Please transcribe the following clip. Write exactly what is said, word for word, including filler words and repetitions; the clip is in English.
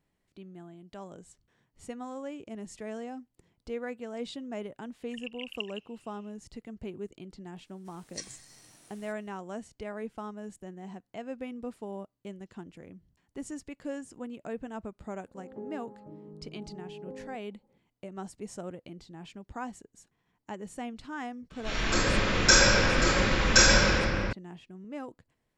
fifty million dollars. Similarly, in Australia, deregulation made it unfeasible for local farmers to compete with international markets, and there are now less dairy farmers than there have ever been before in the country. This is because when you open up a product like milk to international trade, it must be sold at international prices. At the same time, production of international milk